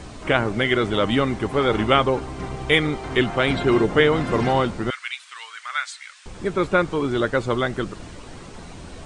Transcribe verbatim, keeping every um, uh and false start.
Cajas negras del avión que fue derribado en el país europeo, informó el primer ministro de Malasia. Mientras tanto, desde la Casa Blanca, el